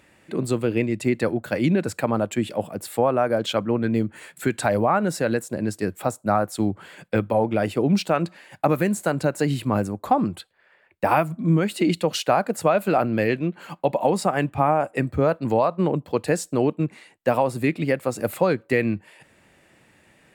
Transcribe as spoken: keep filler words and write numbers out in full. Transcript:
und Souveränität der Ukraine. Das kann man natürlich auch als Vorlage, als Schablone nehmen für Taiwan. Ist ja letzten Endes der fast nahezu äh, baugleiche Umstand. Aber wenn es dann tatsächlich mal so kommt, da möchte ich doch starke Zweifel anmelden, ob außer ein paar empörten Worten und Protestnoten daraus wirklich etwas erfolgt. Denn